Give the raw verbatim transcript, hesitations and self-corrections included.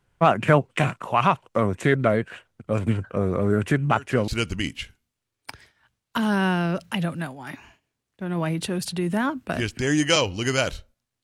À, theo cả khóa học ở trên đấy, ở, ở, ở trên mặt trường. At the beach. Uh, I don't know why. Don't know why he chose to do that, but yes, there you go. Look at that.